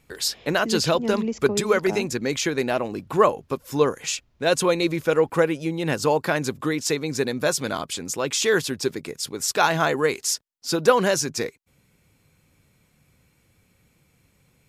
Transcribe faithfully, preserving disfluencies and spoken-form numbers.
And not just help them, but do everything to make sure they not only grow, but flourish. That's why Navy Federal Credit Union has all kinds of great savings and investment options like share certificates with sky-high rates. So don't hesitate.